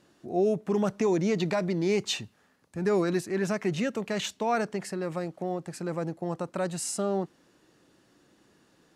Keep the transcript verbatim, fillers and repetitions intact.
ou por uma teoria de gabinete, entendeu? Eles, eles acreditam que a história tem que ser levada em conta, tem que ser levada em conta, a tradição.